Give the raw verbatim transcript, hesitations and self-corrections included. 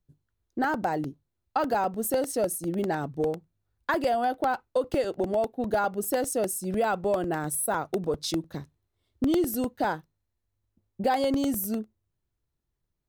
N'abalị, ọ ga-abụ Celsius iri na abụọ, a ga-enwekwa oke okpomọkụ ga-abụ Celsius iri abụọ na asaa ụbọchị ụka. N'izu ụka a ganye n'izu